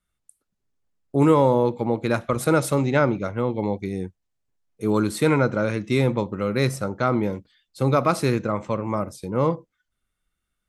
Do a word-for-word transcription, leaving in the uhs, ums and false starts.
uno como que las personas son dinámicas, ¿no? Como que evolucionan a través del tiempo, progresan, cambian, son capaces de transformarse, ¿no?